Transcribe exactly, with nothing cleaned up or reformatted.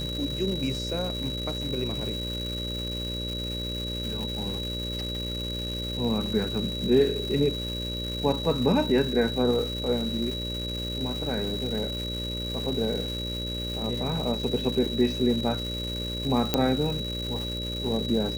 ujung bisa empat sampai lima hari. Ya Allah. Luar biasa. Dia ini kuat-kuat banget ya driver yang di Sumatera ya, itu kayak apa driver apa yeah. uh, sopir-sopir bis lintas Sumatera itu kan wah luar biasa.